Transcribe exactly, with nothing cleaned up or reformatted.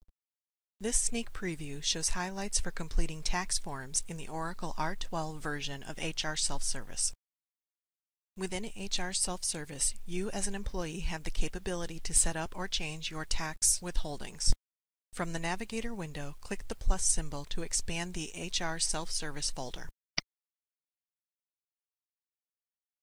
This sneak preview shows highlights for completing tax forms in the Oracle R twelve version of H R Self-Service. Within H R Self-Service, you as an employee have the capability to set up or change your tax withholdings. From the Navigator window, click the plus symbol to expand the H R Self-Service folder.